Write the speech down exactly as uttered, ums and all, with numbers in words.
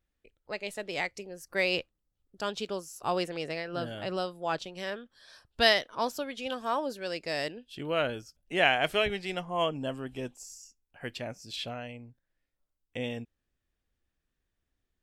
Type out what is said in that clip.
like I said, the acting is great. Don Cheadle's always amazing. I love, yeah. I love watching him. But also Regina Hall was really good. She was. Yeah, I feel like Regina Hall never gets her chance to shine. And